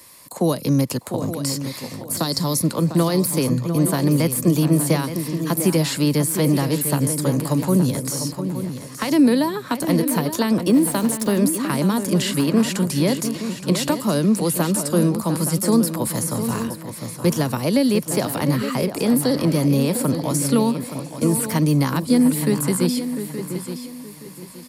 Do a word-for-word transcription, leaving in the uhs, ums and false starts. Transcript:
Chor im Mittelpunkt. zweitausendneunzehn, in seinem letzten Lebensjahr, hat sie der Schwede Sven David Sandström komponiert. Heide Müller hat eine Zeit lang in Sandströms Heimat in Schweden studiert, in Stockholm, wo Sandström Kompositionsprofessor war. Mittlerweile lebt sie auf einer Halbinsel in der Nähe von Oslo. In Skandinavien fühlt sie sich